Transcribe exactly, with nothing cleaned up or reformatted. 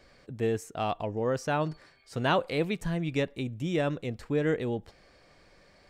this uh, Aurora sound. So now every time you get a D M in Twitter, it will